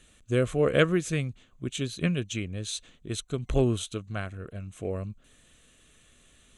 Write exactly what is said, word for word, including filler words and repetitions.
Therefore everything which is in a genus is composed of matter and form,